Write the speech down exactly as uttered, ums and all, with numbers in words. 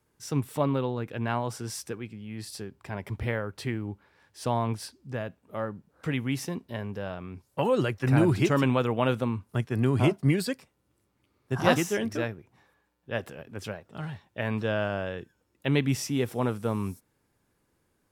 some fun little like analysis that we could use to kind of compare two songs that are pretty recent and um, oh, like the new hit, determine whether one of them like the new huh? hit music that yes, they're into? Exactly. That uh, that's right. All right, and uh, and maybe see if one of them